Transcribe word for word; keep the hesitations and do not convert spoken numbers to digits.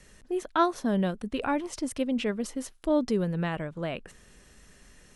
Please also note that the artist has given Jervis his full due in the matter of legs.